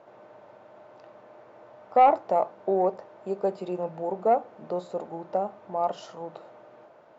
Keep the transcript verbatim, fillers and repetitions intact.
карта от екатеринбурга до сургута маршрут